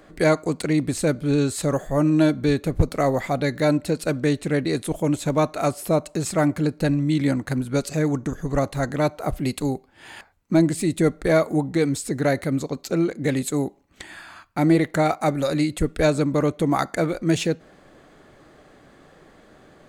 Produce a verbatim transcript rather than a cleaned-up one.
ኢትዮጵያ ቁጥሪ ብሰብ ሰርሖን በተፈጥራዊ ሓደጋን ተጸበይት ረድኤት ዝኾኑ ሰባት ኣስታት عشرين وكلتين ሚሊዮን ከም ዝበጽሐ ውድብ ሕብራት ሃገራት ኣፍሊጡ መንግስቲ ኢትዮጵያ ውግእ ምስ ትግራይ ከም ዝቕጽል ገሊጹ ኣሜሪካ ኣብ ልዕሊ ኢትዮጵያ ዘንበረቶ ማዕቀብ መሸጥ